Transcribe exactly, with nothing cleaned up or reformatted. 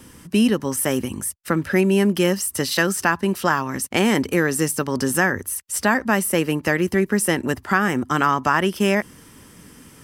Beatable savings, from premium gifts to show-stopping flowers and irresistible desserts. Start by saving thirty-three percent with Prime on all body care.